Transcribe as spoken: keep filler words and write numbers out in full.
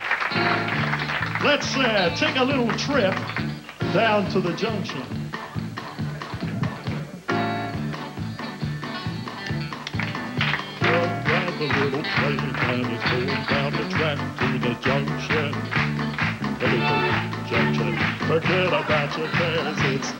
Let's uh, take a little trip down to the junction. Well, drive the little train and it's going down the track to the junction. The little junction. Forget about your cares, it's